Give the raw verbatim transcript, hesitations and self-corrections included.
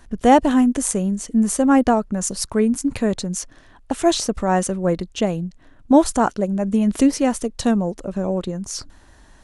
But there behind the scenes, in the semi-darkness of screens and curtains, a fresh surprise awaited Jane, more startling than the enthusiastic tumult of her audience.